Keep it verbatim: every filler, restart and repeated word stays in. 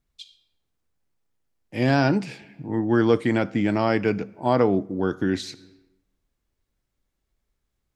And we're looking at the United Auto Workers